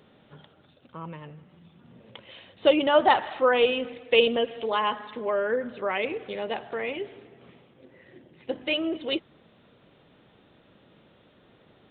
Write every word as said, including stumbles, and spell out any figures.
Amen. So you know that phrase, famous last words, right? You know that phrase? It's the things we